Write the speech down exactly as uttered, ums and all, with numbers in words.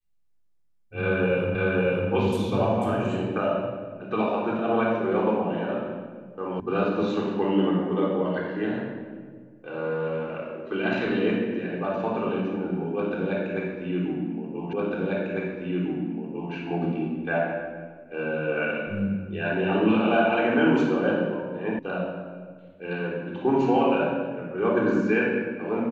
آه، آه، بص الصراحة معلش، انت انت لو حطيت املك في رياضة معينة، فبدأت تصرف كل مجهودك ووقتك فيها، آه، وفي الاخر لقيت يعني بعد فترة لقيت ان الموضوع انت بقالك كده كتير، والموضوع انت بقالك كده كتير والموضوع مش مجدي وبتاع. آه، مم. يعني على على على جميع المستويات برضه، يعني انت آه، بتكون في وضع الرياضي بالذات، لو